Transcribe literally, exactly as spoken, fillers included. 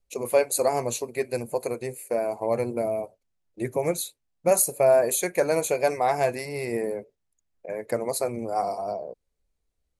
شوبيفاي بصراحة مشهور جدا الفترة دي في حوار ال- الاي كوميرس. بس فالشركة اللي أنا شغال معاها دي آه، كانوا مثلا